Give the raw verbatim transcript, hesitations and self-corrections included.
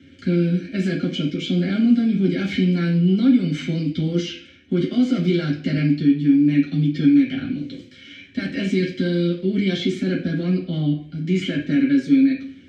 ezzel kapcsolatosan elmondani, hogy Afrinnál nagyon fontos, hogy az a világ teremtődjön meg, amit ő megálmodott. Tehát ezért óriási szerepe van a díszlettervezőnek.